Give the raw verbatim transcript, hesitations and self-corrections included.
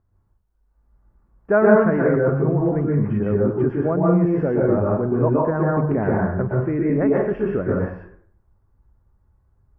Darren Taylor from North Lincolnshire was just one year sober when lockdown began and feared the extra stress